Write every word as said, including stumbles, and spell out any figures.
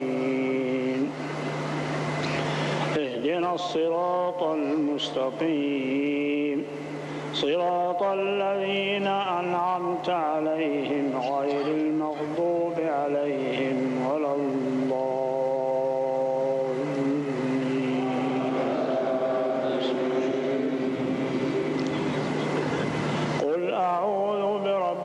اهدنا الصراط المستقيم صراط الذين أنعمت عليهم غير المغضوب عليهم ولا الضالين. قل أعوذ برب